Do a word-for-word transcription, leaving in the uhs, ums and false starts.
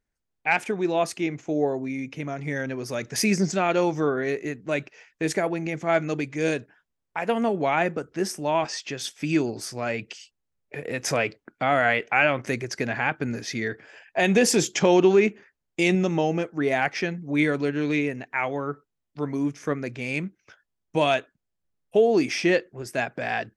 after we lost game four, we came out here and it was like, the season's not over. It, it like, they just got to win game five and they'll be good. I don't know why, but this loss just feels like it's like, all right, I don't think it's going to happen this year. And this is totally in the moment reaction. We are literally an hour removed from the game, but holy shit, was that bad.